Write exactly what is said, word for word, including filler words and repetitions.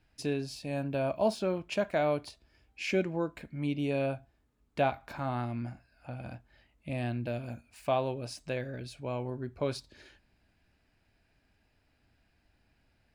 And uh, also check out should work media dot com uh, and uh, follow us there as well, where we post